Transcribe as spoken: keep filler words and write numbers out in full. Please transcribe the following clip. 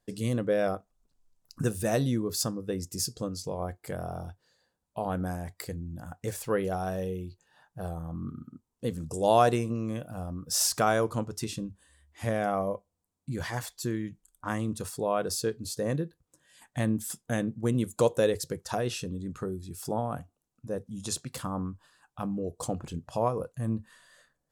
again about the value of some of these disciplines like uh, I MAC and uh, F three A, um, even gliding, um, scale competition, how you have to aim to fly at a certain standard. And and when you've got that expectation, it improves your flying, that you just become a more competent pilot. And